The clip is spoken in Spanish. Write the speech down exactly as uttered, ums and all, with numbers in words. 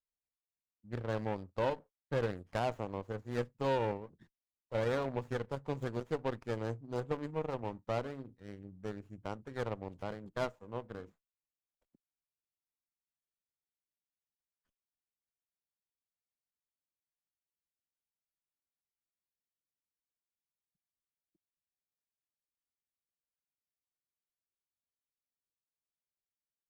Y remontó, pero en casa. No sé si esto traiga como ciertas consecuencias porque no es, no es lo mismo remontar en, en- de visitante que remontar en casa, ¿no crees?